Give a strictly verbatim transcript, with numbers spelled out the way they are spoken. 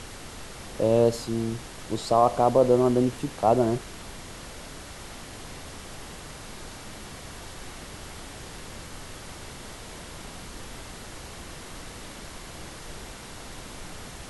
É, sim. O sal acaba dando uma danificada, né?